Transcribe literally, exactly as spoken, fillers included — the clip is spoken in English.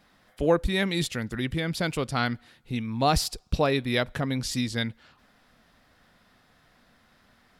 four p.m. Eastern, three p.m. Central Time. He must play the upcoming season.